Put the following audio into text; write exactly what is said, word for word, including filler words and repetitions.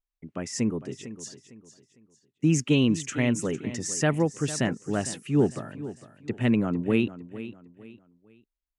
by single digits. These gains translate into several percent less fuel burn, depending on weight,